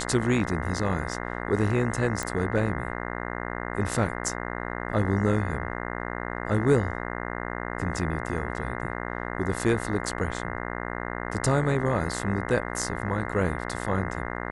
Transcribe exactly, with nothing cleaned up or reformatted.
to read in his eyes whether he intends to obey me. In fact, I will know him. I will, continued the old lady, with a fearful expression, that I may rise from the depths of my grave to find him.